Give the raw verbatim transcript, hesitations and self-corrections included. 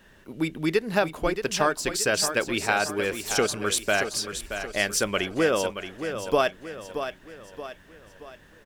We we didn't have we, quite we didn't the chart quite success chart that we had that with we had Show Some Respect, Show Some Respect and Somebody Will, and somebody will but, but, but